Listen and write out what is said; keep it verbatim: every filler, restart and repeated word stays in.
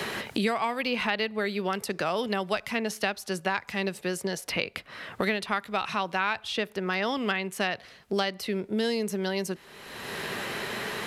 You're already headed where you want to go. Now, what kind of steps does that kind of business take? We're going to talk about how that shift in my own mindset led to millions and millions of